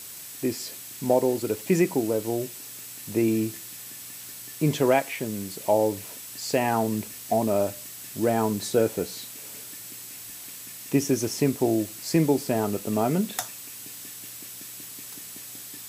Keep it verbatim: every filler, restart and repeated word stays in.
this models at a physical level the interactions of sound on a round surface. This is a simple cymbal sound at the moment.